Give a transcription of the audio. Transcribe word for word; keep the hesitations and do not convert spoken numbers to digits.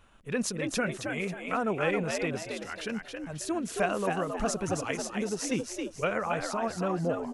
It instantly turned from me, ran away in a state of distraction, and soon fell over a precipice of ice into the sea, where I saw it no more.